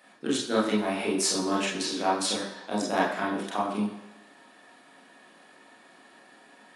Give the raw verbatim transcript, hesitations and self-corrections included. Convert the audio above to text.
There's nothing I hate so much, Missus Vavasor, as that kind of talking.